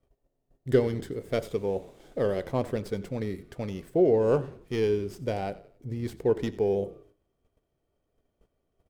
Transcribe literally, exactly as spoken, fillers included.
going to a festival or a conference in twenty twenty-four is that these poor people